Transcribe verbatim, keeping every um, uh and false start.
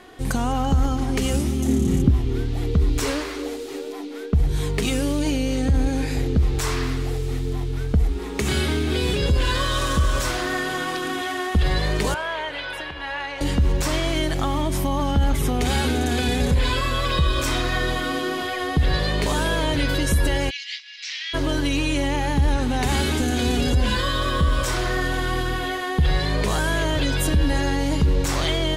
Call you, you, you here. What if tonight went on for forever? What if you stay happily ever after? What if tonight went